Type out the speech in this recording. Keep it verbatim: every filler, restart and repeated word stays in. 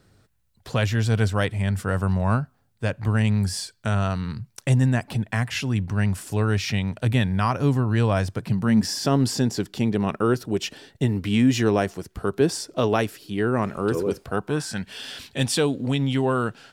pleasures at his right hand forevermore, that brings, um, and then that can actually bring flourishing, again, not over-realized, but can bring some sense of kingdom on earth, which imbues your life with purpose, a life here on earth totally. with purpose. And and so when you're